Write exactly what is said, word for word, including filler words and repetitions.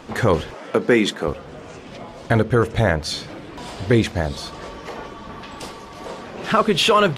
Coat. A beige coat. And a pair of pants. Beige pants. How could Sean have